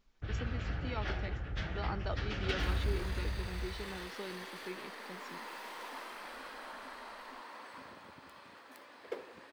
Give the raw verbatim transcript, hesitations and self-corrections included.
The simplicity of the text will undoubtedly be a virtue in the implementation and also in its sustained efficacy.